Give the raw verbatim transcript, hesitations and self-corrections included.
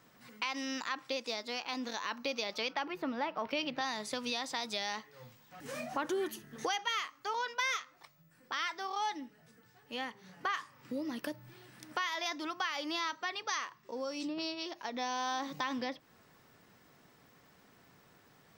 end update ya coy, end update ya coy. Tapi sebenarnya oke okay, kita Sylvia saja. Waduh, woi Pak, turun Pak, Pak turun. Ya Pak, oh my god, Pak lihat dulu Pak, ini apa nih Pak? Oh ini ada tangga.